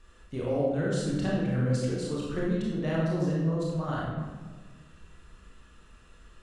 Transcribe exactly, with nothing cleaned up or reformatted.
The old nurse who tended her mistress was privy to the damsel's inmost mind.